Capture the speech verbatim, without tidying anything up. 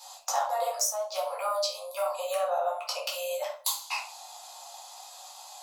Tambale musajja mulungi nnyo eri abo abamutegeera.